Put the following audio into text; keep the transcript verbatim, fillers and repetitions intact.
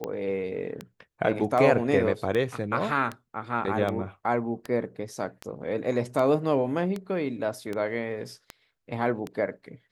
pues, en Estados Albuquerque, me Unidos. A- parece, ¿no? Ajá, ajá, Se Albu- llama. Albuquerque, exacto. El, el estado es Nuevo México y la ciudad es, es Albuquerque.